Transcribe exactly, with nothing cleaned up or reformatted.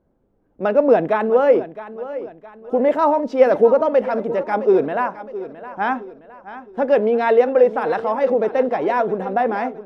มันก็เหมือนกันเว้ยคุณไม่เข้าห้องเชียร์แต่คุณก็ต้องไปทำกิจกรรมอื่นไหมล่ะฮะถ้าเกิดมีงานเลี้ยงบริษัทแล้วเขาให้คุณไปเต้นไก่ย่างคุณทำได้ไหม